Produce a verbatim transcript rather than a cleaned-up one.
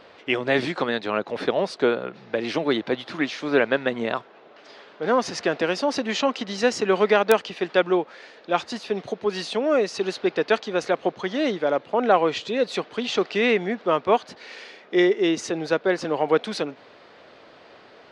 Et on a vu quand même durant la conférence que bah, les gens ne voyaient pas du tout les choses de la même manière. Non, c'est ce qui est intéressant, c'est Duchamp qui disait c'est le regardeur qui fait le tableau. L'artiste fait une proposition et c'est le spectateur qui va se l'approprier, il va la prendre, la rejeter, être surpris, choqué, ému, peu importe. Et, et ça nous appelle, ça nous renvoie tous à notre